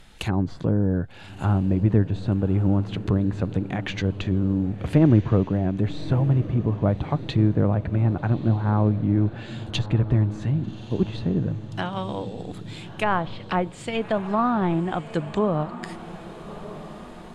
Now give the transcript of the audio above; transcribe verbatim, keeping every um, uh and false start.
counselor, or um, maybe they're just somebody who wants to bring something extra to a family program. There's so many people who I talk to, they're like, man, I don't know how you just get up there and sing. What would you say to them? Oh, gosh, I'd say the line of the book,